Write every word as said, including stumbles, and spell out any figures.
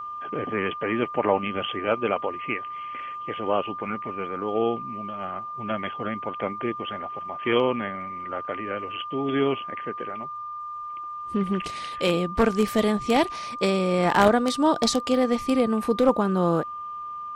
es decir, expedidos por la Universidad de la Policía. Y eso va a suponer, pues desde luego, una, una mejora importante pues en la formación, en la calidad de los estudios, etcétera, ¿no? Eh, por diferenciar, eh, ahora mismo eso quiere decir en un futuro cuando